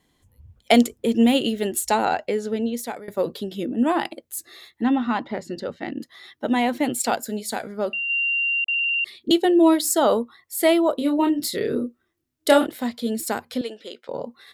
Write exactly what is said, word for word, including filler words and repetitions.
and it may even start is when you start revoking human rights. And I'm a hard person to offend, but my offense starts when you start revoking. Even more so, say what you want to. Don't fucking start killing people.